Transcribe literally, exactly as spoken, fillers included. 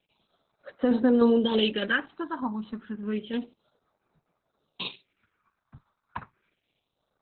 Chcesz ze mną dalej gadać? To zachowuj się przyzwoicie.